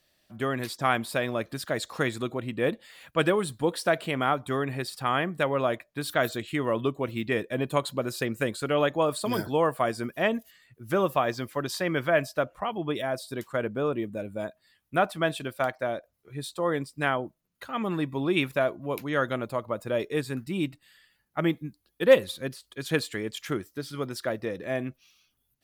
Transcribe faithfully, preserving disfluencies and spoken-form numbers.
during his time saying like, this guy's crazy, look what he did. But there was books that came out during his time that were like, this guy's a hero, look what he did. And it talks about the same thing. So they're like, well, if someone yeah. glorifies him and vilifies him for the same events, that probably adds to the credibility of that event. Not to mention the fact that historians now commonly believe that what we are going to talk about today is indeed, I mean, it is, it's, it's history, it's truth. This is what this guy did. And